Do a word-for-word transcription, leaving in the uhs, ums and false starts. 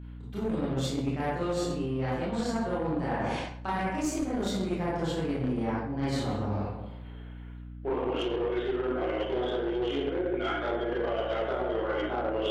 turno los sindicatos y hacemos esa pregunta. ¿Para qué sirven los sindicatos hoy en día, Unai Sordo? Bueno, pues yo creo que sirven para lo que han servido siempre, la tarde para tratar de organizar los